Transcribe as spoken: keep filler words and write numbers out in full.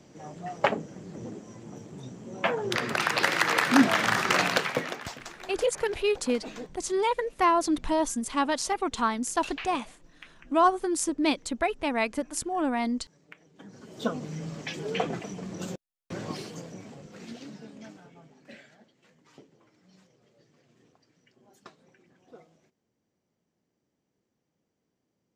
It is computed that eleven thousand persons have at several times suffered death, rather than submit to break their eggs at the smaller end.